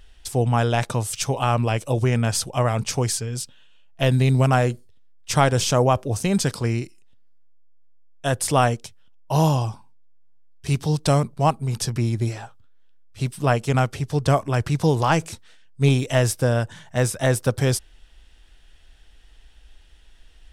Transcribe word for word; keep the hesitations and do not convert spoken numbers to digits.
for my lack of cho- um like awareness around choices. And then when I try to show up authentically, it's like, oh, people don't want me to be there. People like, you know, people don't like, people like me as the, as, as the person